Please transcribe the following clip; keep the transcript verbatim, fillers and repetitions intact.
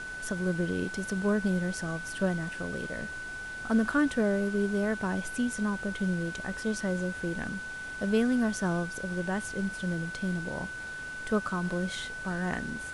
of liberty to subordinate ourselves to a natural leader. On the contrary, we thereby seize an opportunity to exercise our freedom, availing ourselves of the best instrument obtainable to accomplish our ends.